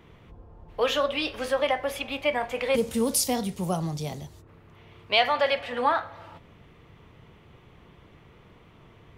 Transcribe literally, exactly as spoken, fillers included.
Aujourd'hui, vous aurez la possibilité d'intégrer les plus hautes sphères du pouvoir mondial. Mais avant d'aller plus loin,